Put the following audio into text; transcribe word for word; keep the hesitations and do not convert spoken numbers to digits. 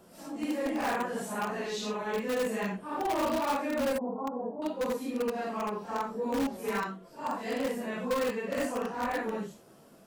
Diventare statele mai prezent. Acolo doar trebuie să facă tot posibilul pentru a lupta cu corupția. La fel este nevoie de dezvoltare